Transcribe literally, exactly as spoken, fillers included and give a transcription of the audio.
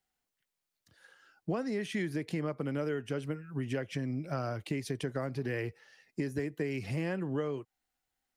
One of the issues that came up in another judgment rejection uh, case I took on today is that they hand wrote